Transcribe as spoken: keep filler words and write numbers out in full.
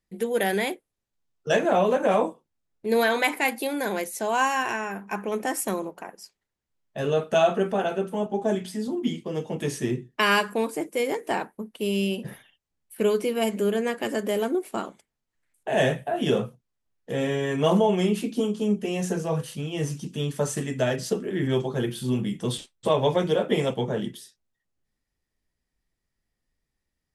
dura, né? Legal, legal. Não é um mercadinho, não, é só a, a a plantação, no caso. Ela tá preparada para um apocalipse zumbi quando acontecer. Ah, com certeza tá, porque fruta e verdura na casa dela não falta. É, aí, ó. É, normalmente quem, quem tem essas hortinhas e que tem facilidade sobrevive ao apocalipse zumbi. Então sua avó vai durar bem no apocalipse.